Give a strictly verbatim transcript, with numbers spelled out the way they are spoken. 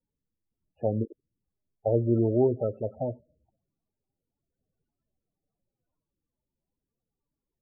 Enfin, ça reste de l'euro, ça reste la France.